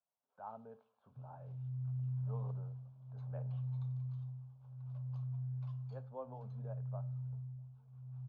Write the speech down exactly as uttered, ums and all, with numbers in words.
damit zugleich die Würde des Menschen. Jetzt wollen wir uns wieder etwas